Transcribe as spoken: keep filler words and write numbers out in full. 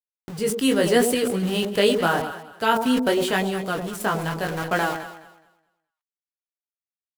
جس کی وجہ سے انہیں کئی بار کافی پریشانیوں کا بھی سامنا کرنا پڑا۔